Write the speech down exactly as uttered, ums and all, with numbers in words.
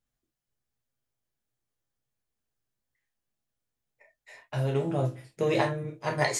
Ờ, đúng rồi, tôi ăn ăn hải